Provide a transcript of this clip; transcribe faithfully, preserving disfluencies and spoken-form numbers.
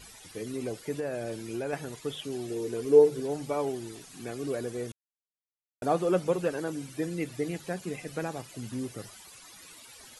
فاهمني؟ لو كده لا احنا نخش ونعملوا في يوم بقى ونعملوا قلبان. انا عاوز اقول لك برضه يعني انا من ضمن الدنيا بتاعتي بحب العب على الكمبيوتر.